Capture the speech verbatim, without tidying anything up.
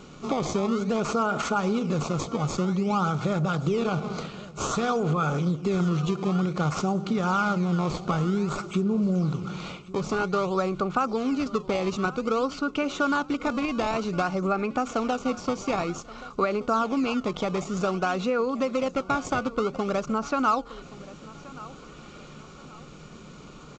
Possamos dessa, sair dessa situação de uma verdadeira selva em termos de comunicação que há no nosso país e no mundo. O senador Wellington Fagundes, do P L de Mato Grosso, questiona a aplicabilidade da regulamentação das redes sociais. O Wellington argumenta que a decisão da A G U deveria ter passado pelo Congresso Nacional